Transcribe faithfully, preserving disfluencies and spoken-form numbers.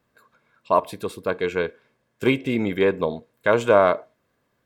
Chlapci to sú také, že tri týmy v jednom. Každá